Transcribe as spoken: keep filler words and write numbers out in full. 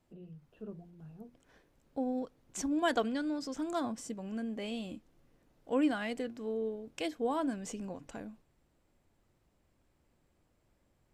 네, 주로 먹나요? 어, 정말 남녀노소 상관없이 먹는데 어린 아이들도 꽤 좋아하는 음식인 것 같아요.